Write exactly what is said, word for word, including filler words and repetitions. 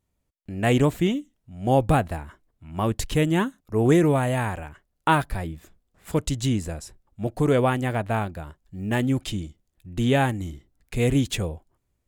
Nairobi, Mombasa, Mount Kenya, Rũĩ rwa Yara, Archive, Fort Jesus, Mũkũrwe wa Nyagathanga, Nanyuki, Diani, Kericho,